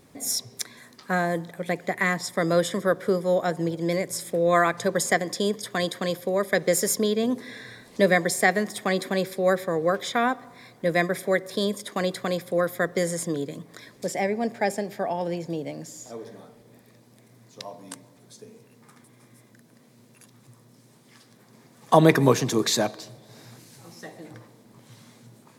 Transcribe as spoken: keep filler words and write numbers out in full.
Uh, I would like to ask for a motion for approval of meeting minutes for October seventeenth, twenty twenty-four for a business meeting, November seventh, twenty twenty-four for a workshop, November fourteenth, twenty twenty-four for a business meeting. Was everyone present for all of these meetings? I was not, so I'll be abstaining. I'll make a motion to accept. I'll second.